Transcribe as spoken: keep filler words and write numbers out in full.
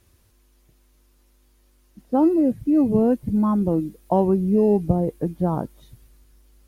It's only a few words mumbled over you by a judge.